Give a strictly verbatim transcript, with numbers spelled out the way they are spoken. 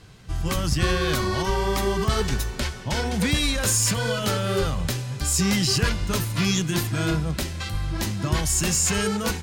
Croisière en vogue, on vit à cent à l'heure. Si j'aime t'offrir des fleurs, danser c'est notre